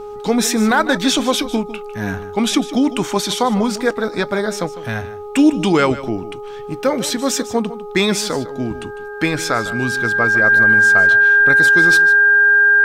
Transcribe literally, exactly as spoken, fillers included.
como se nada disso fosse o culto. É. Como se o culto fosse só a música e a pregação. É. Tudo é o culto. Então, se você, quando pensa o culto, pensa as músicas baseadas na mensagem, para que as coisas